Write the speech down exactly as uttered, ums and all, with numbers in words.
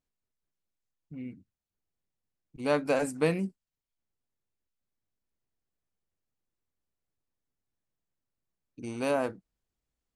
مم. اللاعب ده اسباني. اللاعب